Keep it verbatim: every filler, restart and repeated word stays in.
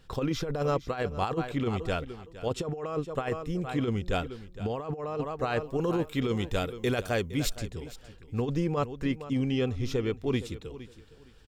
খলিশাডাঙ্গা প্রায় বারো কিলোমিটার, পচাবড়াল প্রায় তিন কিলোমিটার, মরাবড়াল প্রায় পনেরো কিলোমিটার এলাকায় বিস্তৃত, নদীমাতৃক ইউনিয়ন হিসেবে পরিচিত।